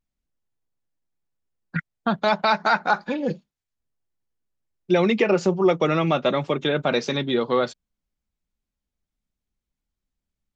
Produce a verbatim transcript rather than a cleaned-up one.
La única razón por la cual no nos mataron fue que le aparece en el videojuego.